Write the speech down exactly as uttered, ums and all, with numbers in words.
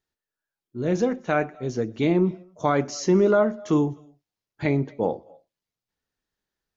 Laser tag is a game quite similar to paintball.